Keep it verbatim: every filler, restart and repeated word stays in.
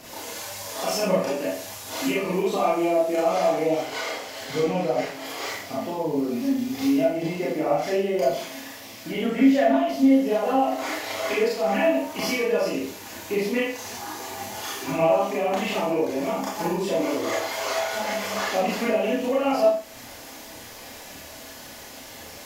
असर बढ़ता है। ये खलूस आ गया, प्यार आ गया दोनों का। हाँ तो मियाँ बीवी के प्यार से ये ये जो डिश है ना, इसमें ज़्यादा टेस्ट है इसी वजह से इसमें हमारा प्यार भी शामिल हो गया ना, खलूस शामिल हो गया। अब इसमें डालिए थोड़ा सा